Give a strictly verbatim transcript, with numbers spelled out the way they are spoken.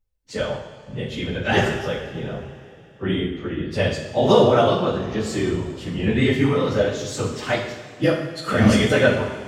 So, niche, even if that's, it's like, you know, pretty, pretty intense. Although, what I love about the jiu-jitsu community, if you will, is that it's just so tight. Yep, it's crazy. You know, like, it's like a